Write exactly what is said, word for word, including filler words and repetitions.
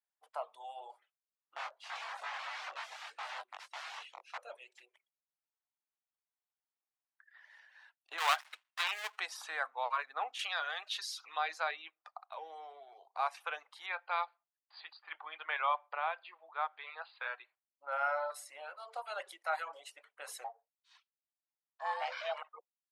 computador nativo. Deixa eu até ver aqui. Eu acho que tem no P C agora, ele não tinha antes, mas aí o, a franquia tá se distribuindo melhor pra divulgar bem a série. Ah, sim, eu não tô vendo aqui, tá? Realmente tem pro P C. É, é